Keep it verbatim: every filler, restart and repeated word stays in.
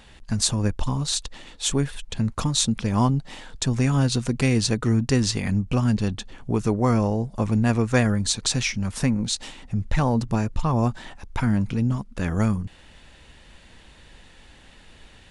And so they passed, swift and constantly on, till the eyes of the gazer grew dizzy and blinded with the whirl of a never-varying succession of things, impelled by a power apparently not their own.